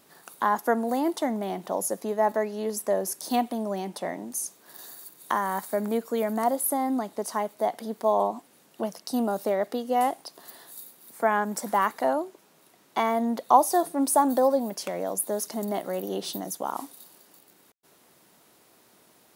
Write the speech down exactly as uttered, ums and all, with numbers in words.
Uh, from lantern mantles, if you've ever used those camping lanterns. Uh, from nuclear medicine, like the type that people with chemotherapy get. From tobacco. And also from some building materials. Those can emit radiation as well.